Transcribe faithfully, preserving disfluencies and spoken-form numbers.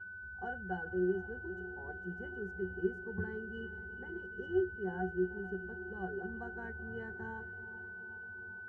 और अब डाल देंगे इसमें कुछ और चीज़ें जो उसके टेस्ट को बढ़ाएंगी। मैंने एक प्याज देखी, उसे पतला और लंबा काट लिया था।